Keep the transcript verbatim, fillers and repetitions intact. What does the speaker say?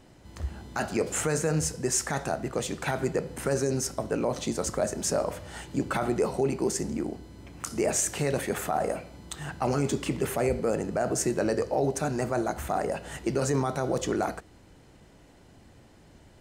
At your presence, they scatter, because you carry the presence of the Lord Jesus Christ himself. You carry the Holy Ghost in you. They are scared of your fire. I want you to keep the fire burning. The Bible says that let the altar never lack fire. It doesn't matter what you lack.